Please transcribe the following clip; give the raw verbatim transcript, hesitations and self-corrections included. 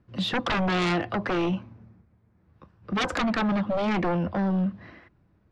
zoeken naar, oké, okay, wat kan ik allemaal nog meer doen om